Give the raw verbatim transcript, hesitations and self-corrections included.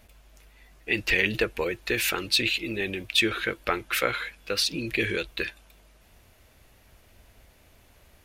Ein Teil der Beute fand sich in einem Zürcher Bankfach, das ihm gehörte.